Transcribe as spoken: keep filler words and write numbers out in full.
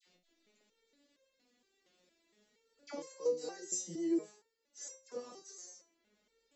Афанасьев Стас.